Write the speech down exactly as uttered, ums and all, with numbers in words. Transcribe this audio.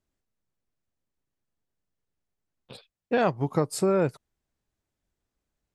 Ja, bu katı evet,